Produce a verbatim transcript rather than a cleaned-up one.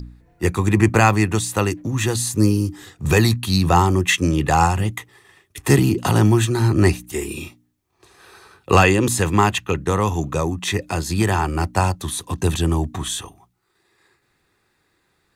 jako kdyby právě dostali úžasný, veliký vánoční dárek, který ale možná nechtějí. Liam se vmáčkl do rohu gauče a zírá na tátu s otevřenou pusou.